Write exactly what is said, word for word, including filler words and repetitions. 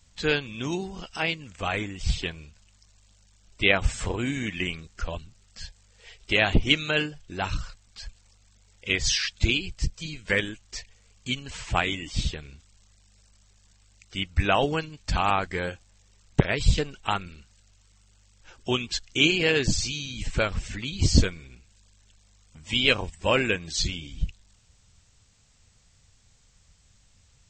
nur ein Weilchen, der Frühling kommt, der Himmel lacht, es steht die Welt in Veilchen. Die blauen Tage brechen an, und ehe sie verfließen, wir wollen sie